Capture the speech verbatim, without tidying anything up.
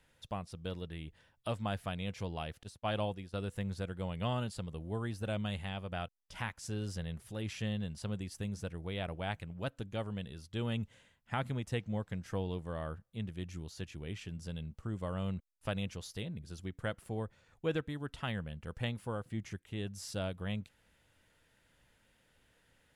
responsibility of my financial life, despite all these other things that are going on and some of the worries that I may have about taxes and inflation and some of these things that are way out of whack and what the government is doing. How can we take more control over our individual situations and improve our own financial standings as we prep for whether it be retirement or paying for our future kids' uh, grand